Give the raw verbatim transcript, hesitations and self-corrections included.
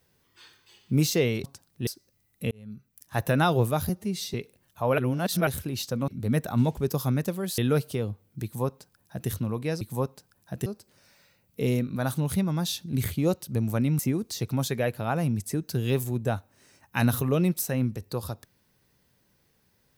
מי שהטענה הרווחת היא שהעולם לא נשמח להשתנות באמת עמוק בתוך המטאברס, ללא הכר בעקבות הטכנולוגיה הזאת, בעקבות הטכנולוגיה. ואנחנו הולכים ממש לחיות במובנים מציאות, שכמו שגיא קרא לה, היא מציאות רבודה. אנחנו לא נמצאים בתוך הפ...